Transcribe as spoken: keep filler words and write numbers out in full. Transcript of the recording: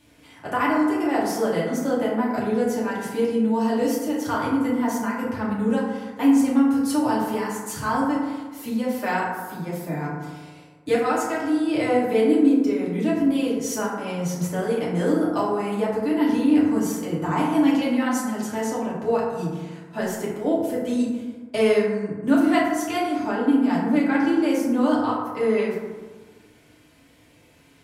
Og dig derude, det kan være, at du sidder et andet sted i Danmark og lytter til Radio fire lige nu og har lyst til at træde ind i den her snak et par minutter. Ring til mig på tooghalvfjerds tredive fireogfyrre fireogfyrre. Jeg vil også godt lige øh, vende mit øh, lytterpanel, som, øh, som stadig er med. Og øh, jeg begynder lige hos øh, dig, Henrik Lind Jørgensen, halvtreds år, der bor i Holstebro, fordi øh, nu har vi hørt forskellige holdninger. Nu vil jeg godt lige læse noget op. Øh,